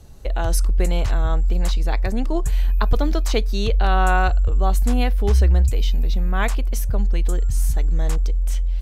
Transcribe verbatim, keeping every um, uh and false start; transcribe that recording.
skupiny uh, těch našich zákazníků. A potom to třetí uh, vlastně je full segmentation, takže market is completely segmented.